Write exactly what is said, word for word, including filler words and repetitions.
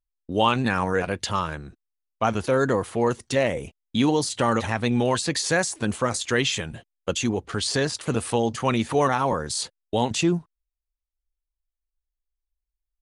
one hour at a time. By the third or fourth day, you will start having more success than frustration, but you will persist for the full twenty-four hours, won't you?